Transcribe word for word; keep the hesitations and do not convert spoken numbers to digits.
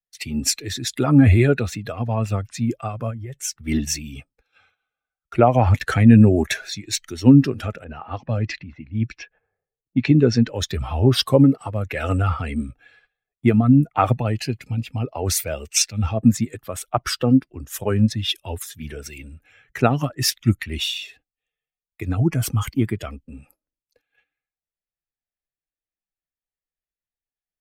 Dienst. Es ist lange her, dass sie da war, sagt sie, aber jetzt will sie. Clara hat keine Not. Sie ist gesund und hat eine Arbeit, die sie liebt. Die Kinder sind aus dem Haus, kommen aber gerne heim. Ihr Mann arbeitet manchmal auswärts. Dann haben sie etwas Abstand und freuen sich aufs Wiedersehen. Clara ist glücklich. Genau das macht ihr Gedanken.